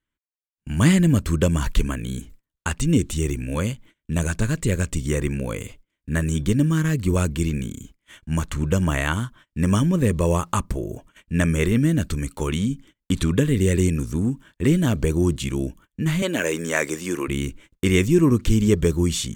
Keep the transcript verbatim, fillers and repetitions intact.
Maya nĩ matunda ma kĩmani, atinĩtie rimwe na gatagatĩ agatigia rimwe, na ningĩ nĩ ma rangi wa ngirini. Matunda maya nĩ ma mũthemba wa apple na merĩ mena tũmĩkori. Itunda rĩrĩa rĩ nuthu rĩna mbegũ njirũ na hena raini ya gĩthiũrũrĩ ĩrĩa ĩthiũrũrũkĩirie mbegũ ici.